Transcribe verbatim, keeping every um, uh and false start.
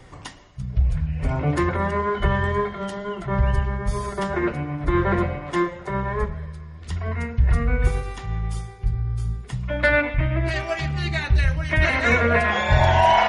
Hey, what do you think out there? What do you think?